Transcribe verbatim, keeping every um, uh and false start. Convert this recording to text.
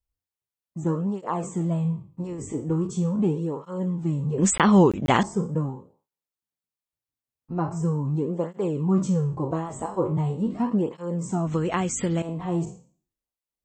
Giống như Iceland, như sự đối chiếu để hiểu hơn về những xã hội đã sụp đổ. Mặc dù những vấn đề môi trường của ba xã hội này ít khắc nghiệt hơn so với Iceland hay